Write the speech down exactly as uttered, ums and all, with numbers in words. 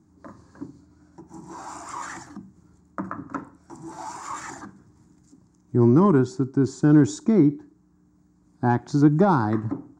You'll notice that this center skate acts as a guide